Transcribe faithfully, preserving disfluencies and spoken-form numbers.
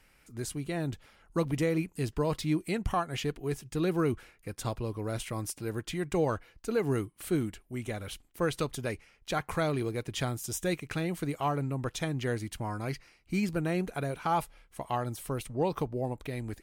this weekend. Rugby Daily is brought to you in partnership with Deliveroo. Get top local restaurants delivered to your door. Deliveroo, food, we get it. First up today, Jack Crowley will get the chance to stake a claim for the Ireland number ten jersey tomorrow night. He's been named at out half for Ireland's first World Cup warm-up game with